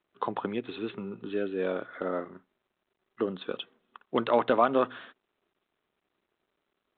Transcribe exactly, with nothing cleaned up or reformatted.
komprimiertes Wissen sehr, sehr äh, lohnenswert. Und auch da waren doch